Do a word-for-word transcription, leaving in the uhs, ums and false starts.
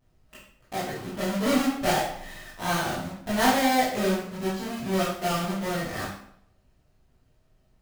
ever even this, but um, another is position your phone for an app.